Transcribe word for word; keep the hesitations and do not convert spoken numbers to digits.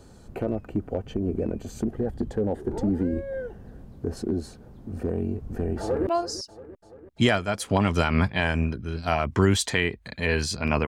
cannot keep watching again. I just simply have to turn off the T V. This is very, very serious. Yeah, that's one of them. And uh, Bruce Tate is another